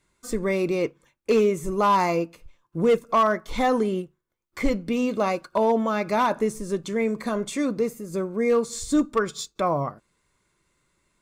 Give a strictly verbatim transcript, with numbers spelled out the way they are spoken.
incarcerated is like with R. Kelly could be like, oh my God, this is a dream come true. This is a real superstar.